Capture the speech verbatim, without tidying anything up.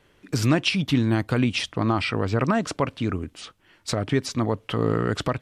значительное количество нашего зерна экспортируется. Соответственно, вот экспорт